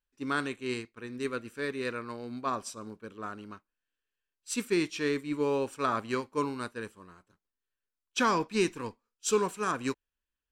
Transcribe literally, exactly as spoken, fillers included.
settimane che prendeva di ferie erano un balsamo per l'anima. Si fece vivo Flavio con una telefonata. «Ciao Pietro, sono Flavio.